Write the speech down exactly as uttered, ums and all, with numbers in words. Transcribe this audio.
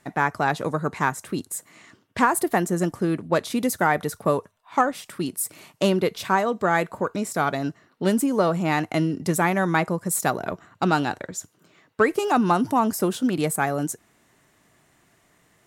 backlash over her past tweets. Past offenses include what she described as, quote, harsh tweets aimed at child bride Courtney Stodden, Lindsay Lohan, and designer Michael Costello, among others. Breaking a month-long social media silence,